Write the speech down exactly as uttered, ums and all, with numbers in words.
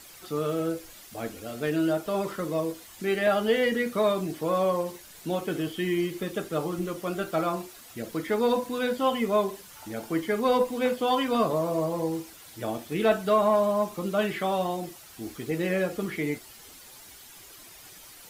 Baille la veine la ton cheval, mais l'herné des comme fort. Monte dessus, faites par une pointe de talent. Y'a pas de chevaux pour être son rivaux. Y'a pas de chevaux pour être son rivaux. Y'a un tri là-dedans, comme dans les chambres, ou que des comme chez les